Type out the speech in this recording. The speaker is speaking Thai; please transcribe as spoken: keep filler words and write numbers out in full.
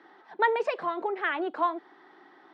มันไม่ใช่ของคุณหายนี่ของ